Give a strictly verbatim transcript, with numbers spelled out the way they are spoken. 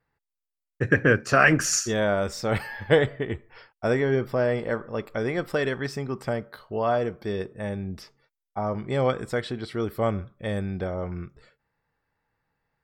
Tanks. Yeah, sorry. I think I've been playing every, like I think I've played every single tank quite a bit, and um, you know what? It's actually just really fun, and um,